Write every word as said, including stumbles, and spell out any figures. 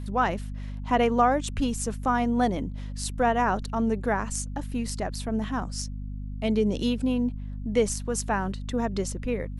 His wife had a large piece of fine linen spread out on the grass a few steps from the house, and in the evening this was found to have disappeared.